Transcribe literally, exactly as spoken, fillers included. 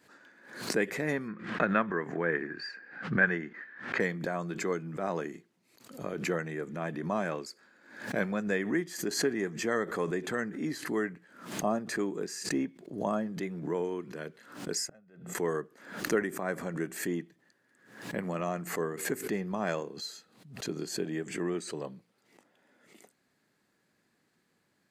They came a number of ways. Many came down the Jordan Valley, a journey of ninety miles, and when they reached the city of Jericho, they turned eastward onto a steep, winding road that ascended for thirty-five hundred feet and went on for fifteen miles to the city of Jerusalem.